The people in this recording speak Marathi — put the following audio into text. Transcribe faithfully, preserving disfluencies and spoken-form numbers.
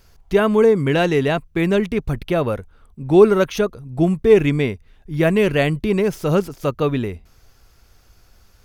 त्यामुळे मिळालेल्या पेनल्टी फटक्यावर गोलरक्षक गुम्पे रिमे याने रॅन्टीने सहज चकविले.